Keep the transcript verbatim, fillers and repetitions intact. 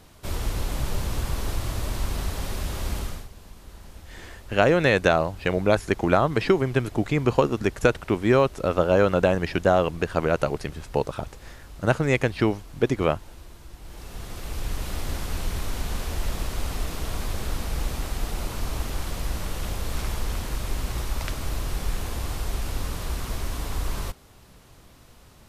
רעיון נהדר שמומלץ לכולם, ושוב, אם אתם זקוקים בכל זאת לקצת כתוביות, אז הרעיון עדיין משודר בחבילת הערוצים של ספורט אחת. אנחנו נהיה כאן שוב, בתקווה.